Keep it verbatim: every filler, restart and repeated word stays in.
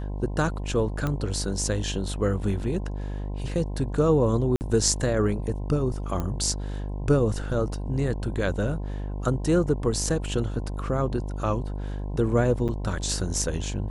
The tactual counter-sensations were vivid. He had to go on with the staring at both arms, both held near together, until the perception had crowded out the rival touch sensation.